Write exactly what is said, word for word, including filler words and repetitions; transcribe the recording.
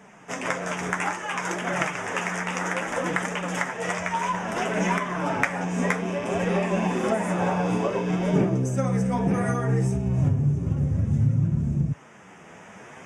The song is called Priorities.